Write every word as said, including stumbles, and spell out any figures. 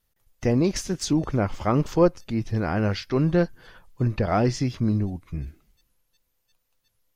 Der nächste Zug nach Frankfurt geht in einer Stunde und dreißig Minuten.